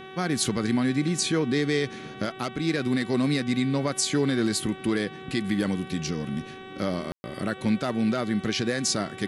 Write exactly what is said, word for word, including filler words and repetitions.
Il suo patrimonio edilizio deve eh, aprire ad un'economia di rinnovazione delle strutture che viviamo tutti i giorni. Uh, raccontavo un dato in precedenza che